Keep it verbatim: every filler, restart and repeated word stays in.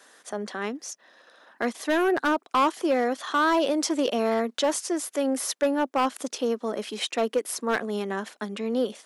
sometimes, are thrown up off the earth high into the air just as things spring up off the table if you strike it smartly enough underneath.